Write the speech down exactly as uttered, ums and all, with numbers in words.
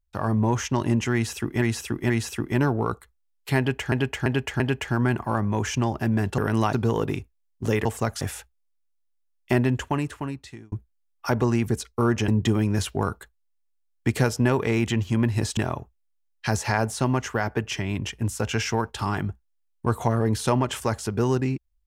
our emotional injuries through injuries through injuries through inner work can determine determine determine determine our emotional and mental and life ability later flex life. And in twenty twenty-two, I believe it's urgent in doing this work, because no age in human history no, has had so much rapid change in such a short time, requiring so much flexibility